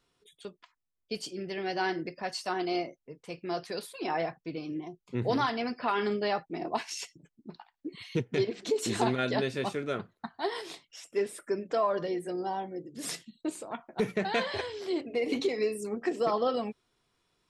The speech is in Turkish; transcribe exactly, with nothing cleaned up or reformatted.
tutup hiç indirmeden birkaç tane tekme atıyorsun ya ayak bileğine. Hı Onu hı. annemin karnında yapmaya başladım ben. Gelip İzin geçerken verdiğine falan. şaşırdım. İşte sıkıntı orada izin vermedi bir süre sonra. Dedi ki biz bu kızı alalım